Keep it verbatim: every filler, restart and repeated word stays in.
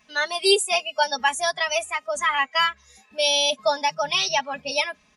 Mamá me dice que cuando pase otra vez esas cosas acá, me esconda con ella, porque ella no